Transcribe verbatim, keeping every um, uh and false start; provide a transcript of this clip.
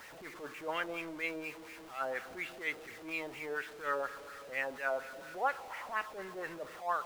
Thank you for joining me. I appreciate you being here, sir. And uh, what happened in the park